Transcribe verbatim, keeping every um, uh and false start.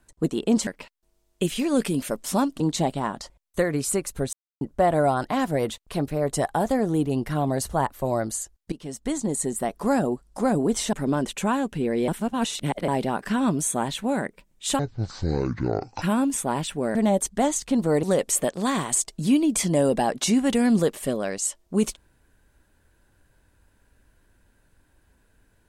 with the Interc. If you're looking for plumping checkout, thirty-six percent better on average compared to other leading commerce platforms. Because businesses that grow, grow with Shop per month trial period of Shopify.com slash work. Shopify.com slash work. Internet's best converted lips that last, you need to know about Juvederm lip fillers. With